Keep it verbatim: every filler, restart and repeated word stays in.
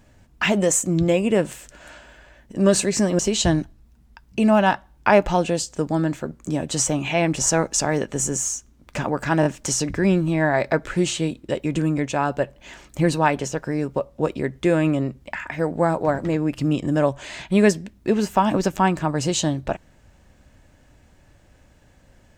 I had this negative, most recently conversation, you know, and I, I apologize to the woman for, you know, just saying, hey, I'm just so sorry that this is, we're kind of disagreeing here. I appreciate that you're doing your job, but here's why I disagree with what, what you're doing. And here, where, where maybe we can meet in the middle. And you guys, it was fine. It was a fine conversation, but